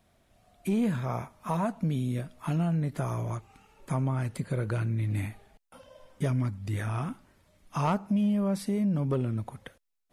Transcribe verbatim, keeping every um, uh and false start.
ඒ හා ආත්මීය අනන්‍යතාවක් තමා ඇති කරගන්නේ නැහැ. යමක් දිහා ආත්මීය වශයෙන් නොබලනකොට